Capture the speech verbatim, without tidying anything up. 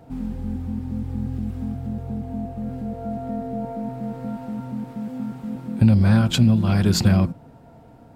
And imagine the light is now